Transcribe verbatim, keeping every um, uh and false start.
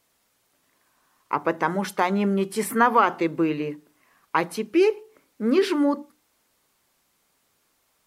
А потому что они мне тесноваты были, а теперь не жмут.